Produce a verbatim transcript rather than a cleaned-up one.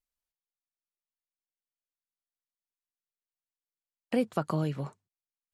Ritvakoivu.